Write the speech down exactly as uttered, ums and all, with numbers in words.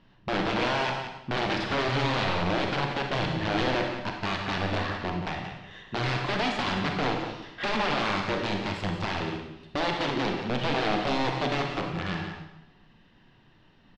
เหมือนกับว่ามันจะช่วยให้เราไม่ต้องไปแต่งเขาเรียกอัตราการระบายความแตกนะครับข้อที่สามก็คือให้เวลาตัวเองตัดสินใจไม่เป็นหนึ่งไม่ใช่เราก็ก็ได้ผลนะ